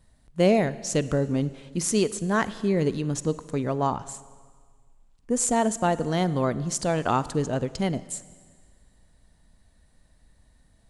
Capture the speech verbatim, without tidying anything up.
"There," said Bergman, "you see it's not here that you must look for your loss." This satisfied the landlord, and he started off to his other tenants.